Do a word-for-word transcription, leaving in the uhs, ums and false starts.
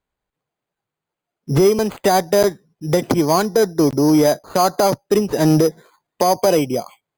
Gaiman stated that he wanted to do a sort of Prince and Pauper idea.